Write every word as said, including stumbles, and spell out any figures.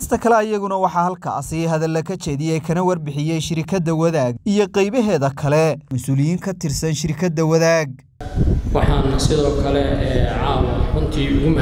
istakala iyaguna waxa halkaasi hadal ka jeediyay kana warbixiyay shirkadda Wadaag iyo qaybaheeda kale mas'uuliyiin ka tirsan shirkadda Wadaag waxaan sidoo kale caawa runtii